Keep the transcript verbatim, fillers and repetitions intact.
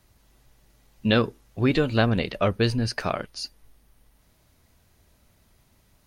No, we don't laminate our business cards.